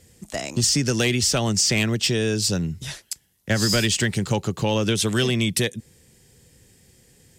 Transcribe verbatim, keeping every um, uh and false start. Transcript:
thing. You see the lady selling sandwiches and everybody's drinking Coca-Cola. There's a really neat... T-